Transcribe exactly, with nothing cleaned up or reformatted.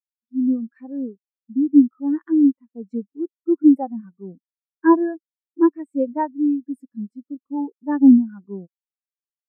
गिनो ओंखारो। बे देंखोआ आंनि थाखाय जोबोद गोख्रों जानो हागौ आरो माखासे गाज्रि गोसोखांथिफोरखौ जागायनो हागौ।